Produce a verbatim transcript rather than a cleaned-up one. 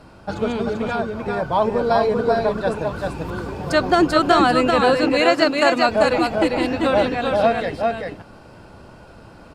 చెప్దాం చూద్దాం అది ఇంకా రోజు మీరే చెప్తారు మాకు.